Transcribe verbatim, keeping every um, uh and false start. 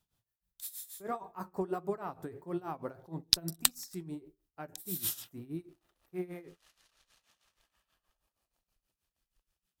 però ha collaborato e collabora con tantissimi artisti che